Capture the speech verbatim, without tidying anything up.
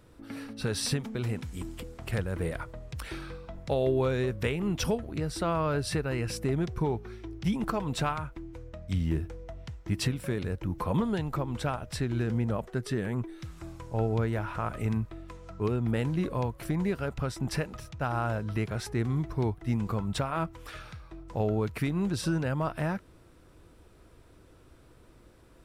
så jeg simpelthen ikke kan lade være. Og øh, vanen tro, ja, så sætter jeg stemme på din kommentar i øh, det tilfælde, at du er kommet med en kommentar til øh, min opdatering. Og øh, jeg har en både mandlig og kvindelig repræsentant, der lægger stemme på dine kommentarer. Og øh, kvinden ved siden af mig er